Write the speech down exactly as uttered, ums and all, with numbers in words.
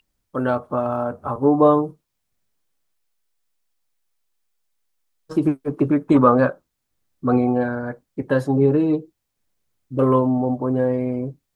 Pendapat aku bang, masih lima puluh lima puluh bang ya. Mengingat kita sendiri belum mempunyai